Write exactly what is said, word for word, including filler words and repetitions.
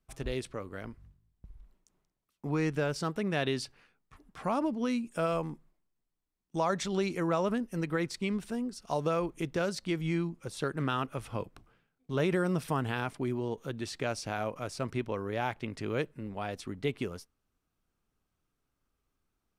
today's program with uh, something that is probably um, largely irrelevant in the great scheme of things, although it does give you a certain amount of hope. Later in the fun half, we will uh, discuss how uh, some people are reacting to it and why it's ridiculous.